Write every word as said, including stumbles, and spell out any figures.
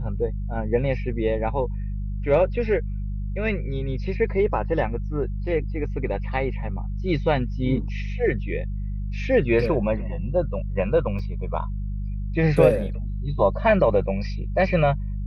很对，嗯，人脸识别，然后主要就是因为你你其实可以把这两个字这这个词给它拆一拆嘛，计算机视觉，视觉是我们人的东人的东西，对吧？就是说你你所看到的东西，但是呢